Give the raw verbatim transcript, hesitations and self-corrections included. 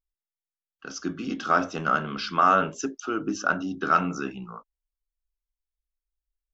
Das Gebiet reicht in einem schmalen Zipfel bis an die Dranse hinunter.